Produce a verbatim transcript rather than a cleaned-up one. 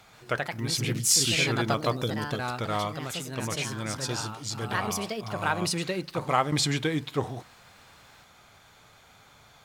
Tak, tak myslím, že víc slyšeli na ta témata, která ta mladší generace zvedá. Právě myslím, že to je i trochu. Právě myslím, že to je i trochu